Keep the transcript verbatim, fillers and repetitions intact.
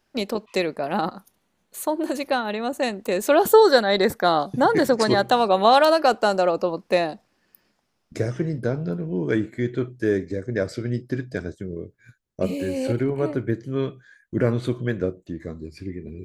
に撮ってるから、そんな時間ありませんって、そりゃそうじゃないですか。なんでそこにそう。頭が回らなかったんだろうと思って。逆に旦那の方が育休取って逆に遊びに行ってるって話もあって、それをまたええ、別の裏の側面だっていう感じがするけどね。